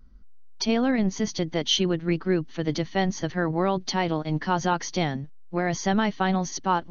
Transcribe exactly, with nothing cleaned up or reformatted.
Taylor insisted that she would regroup for the defense of her world title in Kazakhstan, where a semi-finals spot